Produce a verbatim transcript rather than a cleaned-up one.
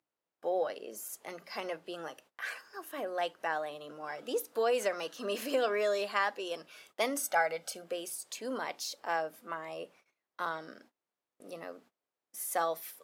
boys and kind of being like, I don't know if I like ballet anymore. These boys are making me feel really happy, and then started to base too much of my, um, you know, self